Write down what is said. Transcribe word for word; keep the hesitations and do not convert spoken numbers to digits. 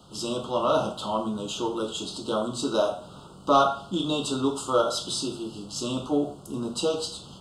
example. I don't have time in these short lectures to go into that, but you need to look for a specific example in the text.